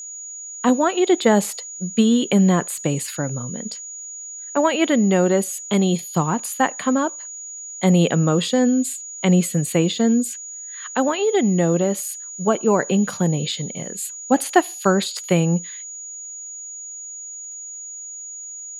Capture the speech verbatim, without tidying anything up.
I want you to just be in that space for a moment. I want you to notice any thoughts that come up, any emotions, any sensations. I want you to notice what your inclination is. What's the first thing?